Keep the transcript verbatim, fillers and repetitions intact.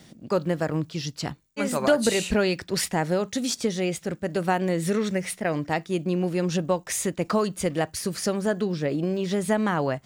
godne warunki życia. Jest dobry projekt ustawy. Oczywiście, że jest torpedowany z różnych stron, tak? Jedni mówią, że boksy, te kojce dla psów są za duże, inni, że za małe.